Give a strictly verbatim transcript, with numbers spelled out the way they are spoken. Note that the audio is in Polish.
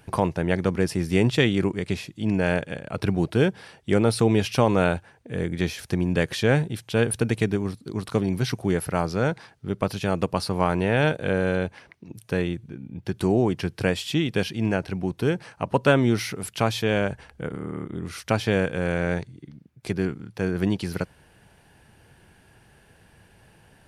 kątem, jak dobre jest jej zdjęcie i jakieś inne atrybuty i one są umieszczone gdzieś w tym indeksie i wtedy, kiedy użytkownik wyszukuje frazę, wy patrzycie na dopasowanie tej tytułu i czy treści i też inne atrybuty, a potem już w czasie, już w czasie kiedy te wyniki zwracają